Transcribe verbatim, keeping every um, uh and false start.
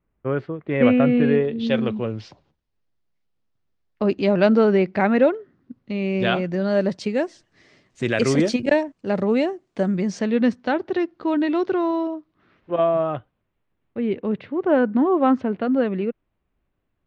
Todo eso tiene bastante de Sherlock Eh, Holmes. oy- y hablando de Cameron, eh, ¿Ya? de una de las chicas, Sí, la esa rubia. chica, la rubia, también salió en Star Trek con el otro. Guau. Oye, oh chuta, no, van saltando de película.